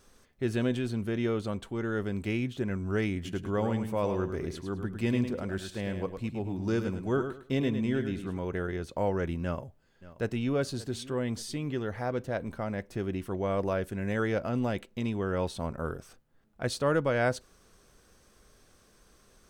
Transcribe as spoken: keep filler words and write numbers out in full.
His images and videos on Twitter have engaged and enraged a growing follower base. We're beginning to understand what people who live and work in and near these remote areas already know. That the U S is destroying singular habitat and connectivity for wildlife in an area unlike anywhere else on Earth. I started by asking